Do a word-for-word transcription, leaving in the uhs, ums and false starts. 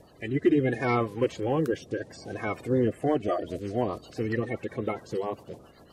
And you could even have much longer sticks and have three or four jars if you want, so you don't have to come back so often.